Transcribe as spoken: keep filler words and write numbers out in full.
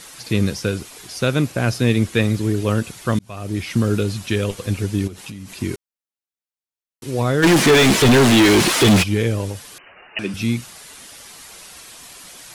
that says, seven fascinating things we learned from Bobby Shmurda's jail interview with G Q. Why are you getting interviewed in jail at G